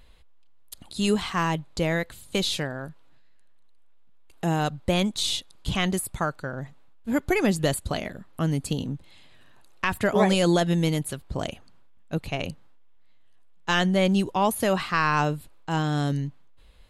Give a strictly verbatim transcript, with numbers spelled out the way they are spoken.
you had Derek Fisher uh, bench Candace Parker, pretty much the best player on the team, after right. only eleven minutes of play. Okay. And then you also have um,